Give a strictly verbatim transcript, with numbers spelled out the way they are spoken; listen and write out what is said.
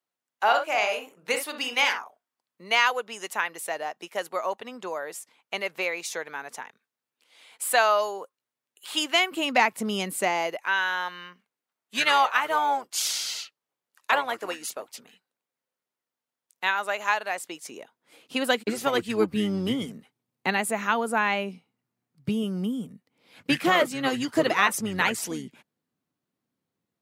Okay, this would be now. Now would be the time to set up because we're opening doors in a very short amount of time. So he then came back to me and said, um, you, you know, know, I don't, don't I don't like the way you spoke to me. And I was like, how did I speak to you? He was like, I just felt like you were being mean. And I said, how was I being mean? Because, you know, you could have asked me nicely.